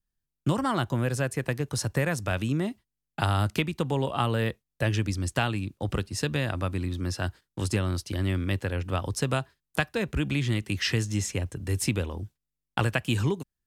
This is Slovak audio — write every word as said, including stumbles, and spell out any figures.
Normálna konverzácia, tak ako sa teraz bavíme, a keby to bolo ale tak, že by sme stáli oproti sebe a bavili sme sa vo vzdialenosti, ja neviem, meter až dva od seba, tak to je približne tých šesťdesiat decibelov. Ale taký hluk